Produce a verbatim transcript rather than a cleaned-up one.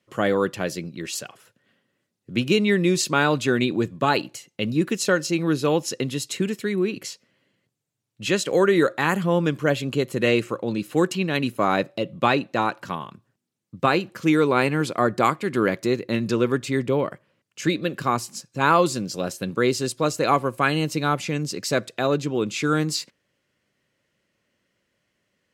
prioritizing yourself. Begin your new smile journey with Byte, and you could start seeing results in just two to three weeks. Just order your at-home impression kit today for only fourteen ninety-five at byte dot com. Byte clear liners are doctor-directed and delivered to your door. Treatment costs thousands less than braces, plus they offer financing options, accept eligible insurance.